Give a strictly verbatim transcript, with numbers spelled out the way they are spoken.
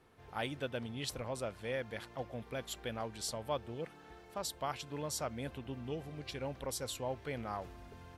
A ida da ministra Rosa Weber ao Complexo Penal de Salvador faz parte do lançamento do novo mutirão processual penal.